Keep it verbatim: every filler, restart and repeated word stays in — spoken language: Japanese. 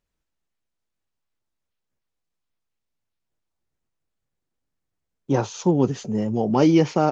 いや、そうですね。もう毎朝